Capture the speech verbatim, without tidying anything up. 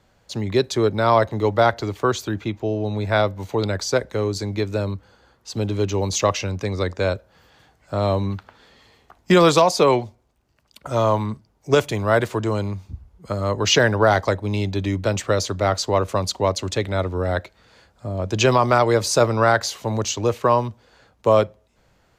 you get to it, now I can go back to the first three people when we have before the next set goes and give them some individual instruction and things like that. Um, you know, there's also um, lifting, right? If we're doing, uh, we're sharing a rack, like we need to do bench press or back squat or front squats, we're taking out of a rack. Uh, at the gym I'm at, we have seven racks from which to lift from, but